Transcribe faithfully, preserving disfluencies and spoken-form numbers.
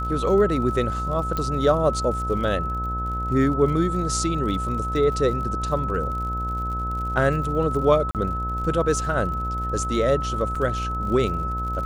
He was already within half a dozen yards of the men, who were moving the scenery from the theatre into the tumbril, and one of the workmen put up his hand as the edge of a fresh wing